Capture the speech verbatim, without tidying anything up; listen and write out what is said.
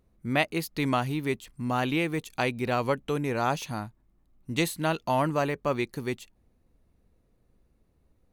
ਮੈਂ ਇਸ ਤਿਮਾਹੀ ਵਿੱਚ ਮਾਲੀਏ ਵਿੱਚ ਆਈ ਗਿਰਾਵਟ ਤੋਂ ਨਿਰਾਸ਼ ਹਾਂ, ਜਿਸ ਨਾਲ ਆਉਣ ਵਾਲੇ ਭਵਿੱਖ ਵਿੱਚ